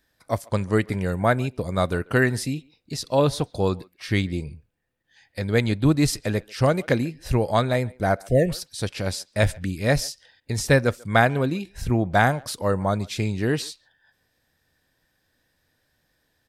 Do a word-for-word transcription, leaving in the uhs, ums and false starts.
of converting your money to another currency is also called trading. And when you do this electronically through online platforms such as F B S, instead of manually through banks or money changers,